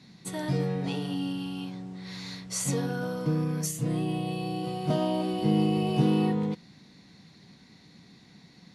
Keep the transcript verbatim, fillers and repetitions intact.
of me, so sleep.